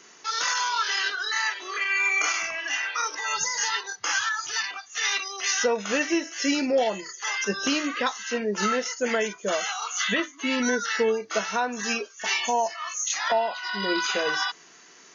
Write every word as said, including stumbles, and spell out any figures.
So this is Team one. The team captain is Mister Maker. This team is called the Handy Heart Art Makers.